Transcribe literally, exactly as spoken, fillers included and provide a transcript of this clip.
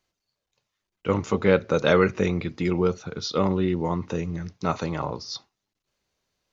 Don't forget that everything you deal with is only one thing and nothing else.